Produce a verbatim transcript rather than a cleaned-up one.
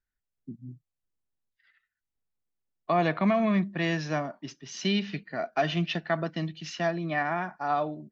Uhum. Olha, como é uma empresa específica, a gente acaba tendo que se alinhar ao